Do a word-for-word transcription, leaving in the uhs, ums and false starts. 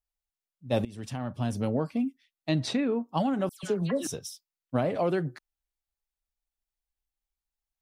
that these retirement plans have been working. And two, I want to know if there's risks, right? Are there